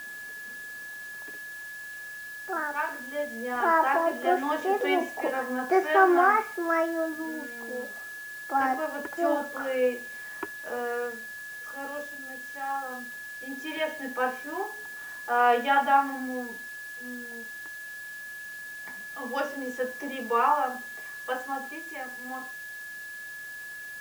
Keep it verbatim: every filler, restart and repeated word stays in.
Так для дня, папа, так и для ночи, в принципе, руку. Равноценно. Ты сама свою руку. Такой вот теплый, э, с хорошим началом. Интересный парфюм. Э, я дам ему восемьдесят три балла. Посмотрите, может...